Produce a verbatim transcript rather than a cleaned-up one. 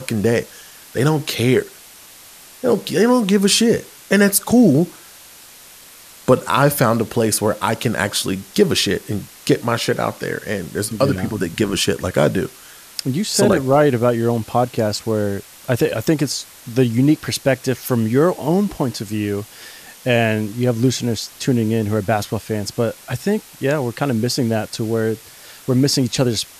fucking day. They don't care. They don't, they don't give a shit. And that's cool. But I found a place where I can actually give a shit and get my shit out there. And there's other yeah. people that give a shit like I do. You said so like, it right about your own podcast, where I think I think it's the unique perspective from your own point of view. And you have listeners tuning in who are basketball fans. But I think, yeah, we're kind of missing that, to where we're missing each other's